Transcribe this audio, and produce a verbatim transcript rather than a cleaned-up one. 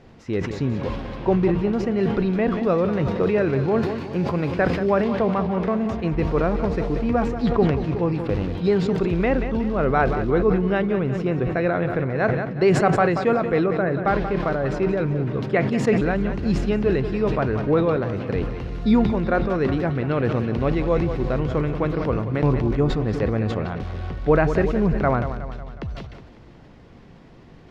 siete y cinco, convirtiéndose en el primer jugador en la historia del béisbol en conectar cuarenta o más jonrones en temporadas consecutivas y con equipos diferentes. Y en su primer turno al bate, luego de un año venciendo esta grave enfermedad, desapareció la pelota del parque para decirle al mundo que aquí seguía el año y siendo elegido para el Juego de las Estrellas. Y un contrato de ligas menores donde no llegó a disputar un solo encuentro con los Mets, orgullosos de ser venezolanos, por hacer que nuestra banda